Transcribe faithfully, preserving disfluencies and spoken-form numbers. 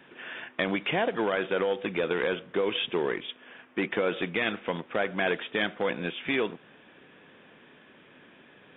And we categorize that all together as ghost stories because, again, from a pragmatic standpoint in this field,